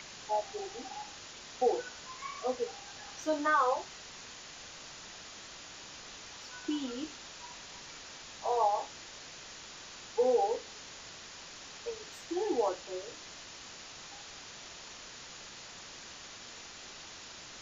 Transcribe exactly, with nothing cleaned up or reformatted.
that will be four. Okay, so now speed of boat in still water